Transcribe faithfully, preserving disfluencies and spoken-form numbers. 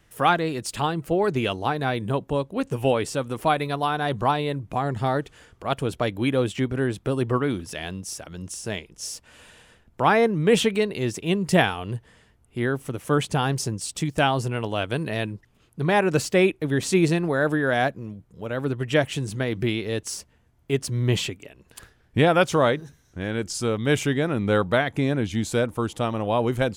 Friday, it's time for the Illini Notebook with the voice of the Fighting Illini, Brian Barnhart, brought to us by Guido's Jupiters, Billy Baruz, and Seven Saints. Brian, Michigan is in town here for the first time since two thousand eleven, and no matter the state of your season, wherever you're at, and whatever the projections may be, it's it's Michigan. Yeah, that's right. And it's uh, Michigan, and they're back in, as you said, first time in a while. We've had